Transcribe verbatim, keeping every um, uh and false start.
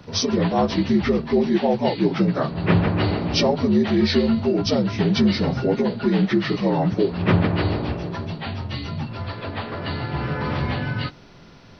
四点八级地震多地报告有震感。小肯尼迪宣布暂停竞选活动，并支持特朗普。